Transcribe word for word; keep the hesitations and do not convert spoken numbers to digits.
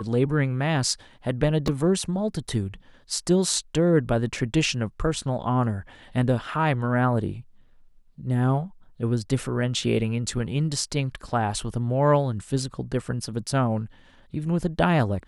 laboring mass had been a diverse multitude, still stirred by the tradition of personal honor and a high morality. Now it was differentiating into an indistinct class with a moral and physical difference of its own, even with a dialect